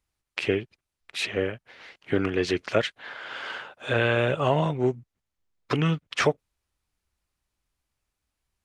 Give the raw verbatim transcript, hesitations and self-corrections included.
ke şeye yönelecekler. Ee, ama bu bunu çok